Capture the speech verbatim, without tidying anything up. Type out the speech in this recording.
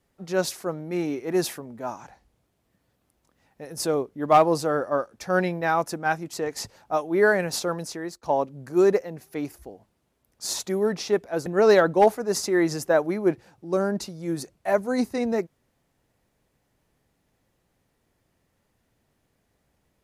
just from me, it is from God. And so your Bibles are, are turning now to Matthew six. Uh, we are in a sermon series called Good and Faithful. Stewardship, as and really our goal for this series is that we would learn to use everything that